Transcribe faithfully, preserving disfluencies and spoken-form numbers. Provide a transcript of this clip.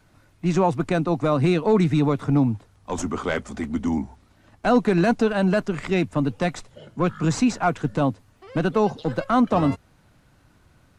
die zoals bekend ook wel heer Olivier wordt genoemd. Als u begrijpt wat ik bedoel. Elke letter en lettergreep van de tekst wordt precies uitgeteld, met het oog op de aantallen